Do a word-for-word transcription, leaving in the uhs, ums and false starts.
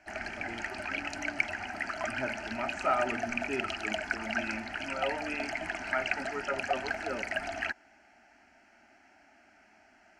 Uma sala de inteiro, então o ambiente não é o ambiente mais confortável para você, ó.